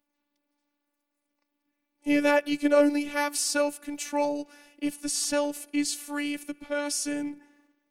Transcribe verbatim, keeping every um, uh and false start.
Hear that? You can only have self-control if the self is free, if the person